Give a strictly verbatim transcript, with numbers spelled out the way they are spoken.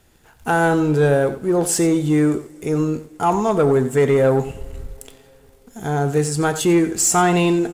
and uh, we'll see you in another video. Uh, this is Matthew signing.